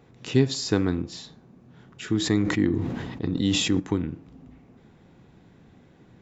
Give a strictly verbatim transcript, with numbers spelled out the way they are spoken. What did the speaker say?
Keith Simmons Choo Seng Quee and Yee Siew Pun